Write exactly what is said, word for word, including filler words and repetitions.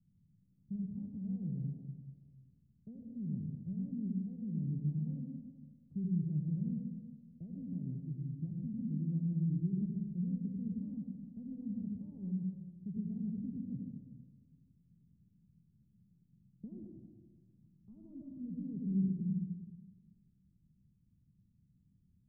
And on top of all of that, everyone, and I mean everyone, was mad at him, including his own family. Everybody was rejecting him. They didn't want anything to do with him. And then at the same time, everyone had a problem because they wanted sympathy. Right? I want nothing to do with you because